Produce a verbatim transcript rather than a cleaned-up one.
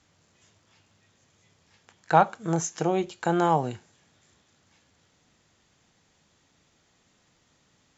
как настроить каналы